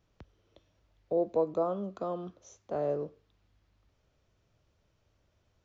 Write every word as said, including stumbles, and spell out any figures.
опа гангам стайл